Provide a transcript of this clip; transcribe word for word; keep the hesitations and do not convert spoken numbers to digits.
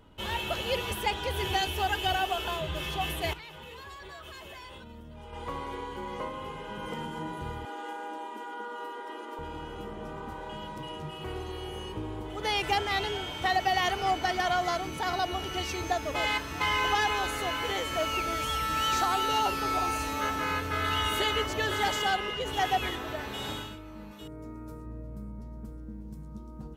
Artık yirmi sekiz ildən sonra Qarabağa aldım. Çox sevdim. Bu dəqiqə mənim tələbələrim orada yaralarım sağlamlığı keşiyində durur. Var olsun prezidentimiz, şanlı ordumuz. Sevinç göz yaşlarımı gizlədə bilmirəm.